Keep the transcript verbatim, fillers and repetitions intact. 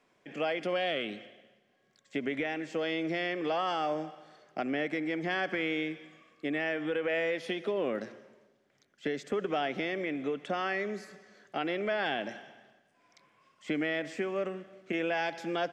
Right away, she began showing him love and making him happy in every way she could. She stood by him in good times and in bad. She made sure he lacked nothing.